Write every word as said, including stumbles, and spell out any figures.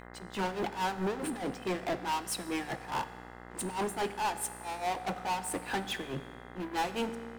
to join our movement here at Moms for America. It's moms like us all across the country uniting